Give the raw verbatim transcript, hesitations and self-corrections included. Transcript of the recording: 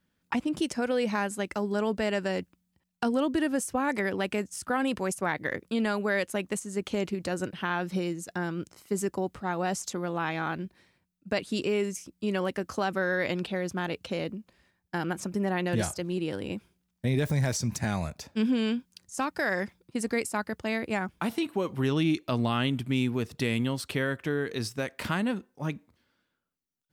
I think he totally has like a little bit of a a little bit of a swagger, like a scrawny boy swagger, you know, where it's like this is a kid who doesn't have his um, physical prowess to rely on, but he is, you know, like a clever and charismatic kid. Um, that's something that I noticed yeah. immediately. And he definitely has some talent. Mm-hmm. Soccer. He's a great soccer player. Yeah. I think what really aligned me with Daniel's character is that kind of like